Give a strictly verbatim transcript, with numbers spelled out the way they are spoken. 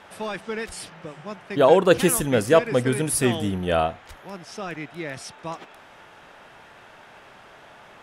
Ya orada kesilmez. Yapma gözünü sevdiğim ya.